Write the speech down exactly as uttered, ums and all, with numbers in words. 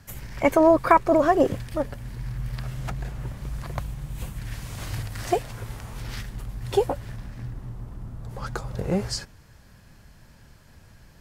It's a little cropped little Huggy. Look. See? Cute. Oh my God, it is.